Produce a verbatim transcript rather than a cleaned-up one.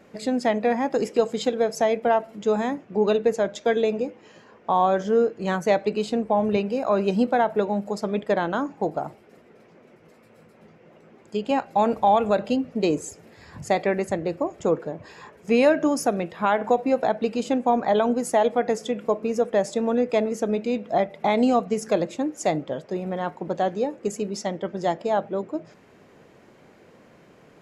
Collection centre है तो इसकी ऑफिशियल वेबसाइट पर आप जो है गूगल पे सर्च कर लेंगे और यहाँ से एप्लीकेशन फॉर्म लेंगे और यहीं पर आप लोगों को सबमिट कराना होगा, ठीक है, on all working days, Saturday Sunday को छोड़कर। Where to submit hard copy of application form along with self attested copies of testimonial can be submitted at any of this collection centre. तो ये मैंने आपको बता दिया, किसी भी सेंटर पर जाके आप लोग